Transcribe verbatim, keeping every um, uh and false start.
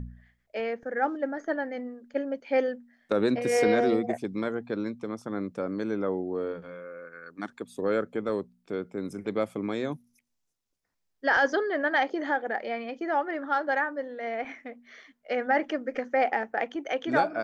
آآ في الرمل مثلًا إن كلمة help طَب أنتِ السيناريو ييجي آآ في دماغِك اللي أنتِ مثلًا تعملي لو مركب صغيّر كده وت تنزلي بقى في المَيّة؟ لأ أظن إن أنا أكيد هاغرق، يعني أكيد عمري ما هاقدر أعمل آآ مركب بكفاءة، فأكيد، أكيد عمري لأ